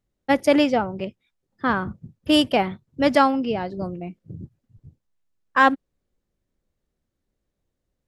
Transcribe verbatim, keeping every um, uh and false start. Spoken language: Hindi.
मैं चली जाऊंगी। हाँ ठीक है, मैं जाऊंगी आज घूमने। आप